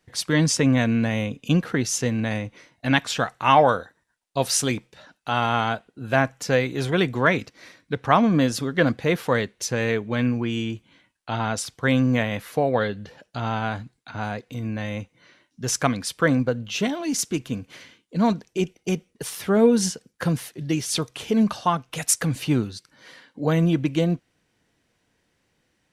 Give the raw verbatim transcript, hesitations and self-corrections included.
experiencing an uh, increase in uh, an extra hour of sleep. Uh, that uh, is really great. The problem is we're going to pay for it uh, when we uh, spring uh, forward uh, uh, in uh, this coming spring. But generally speaking, you know, it it throws conf the circadian clock gets confused when you begin